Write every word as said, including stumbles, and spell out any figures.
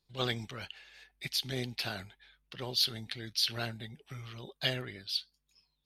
Wellingborough, its main town, but also includes surrounding rural areas.